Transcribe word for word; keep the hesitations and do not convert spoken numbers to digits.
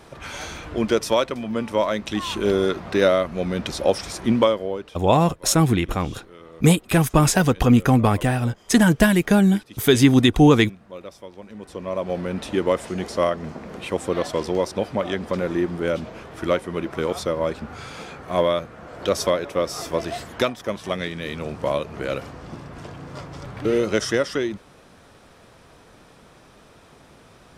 Und der zweite Moment war eigentlich äh, der Moment des Aufstiegs in Bayreuth. À voir sans vous les prendre. Mais quand vous pensez à votre premier compte bancaire, tu sais, dans le temps à l'école, là, vous faisiez vos dépôts avec... Das war so ein emotionaler Moment hier bei Phoenix Hagen. Ich hoffe, dass wir sowas nochmal irgendwann erleben werden. Vielleicht, wenn wir die Playoffs erreichen. Aber das war etwas, was ich ganz, ganz lange in Erinnerung behalten werde. Äh, Recherche...